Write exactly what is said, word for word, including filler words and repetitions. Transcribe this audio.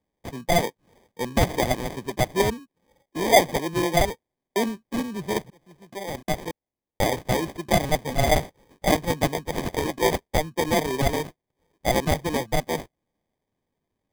resultado en base a la clasificación, y en segundo lugar, un índice específico en base a estadísticas relacionadas a enfrentamientos históricos ante los rivales, además de los datos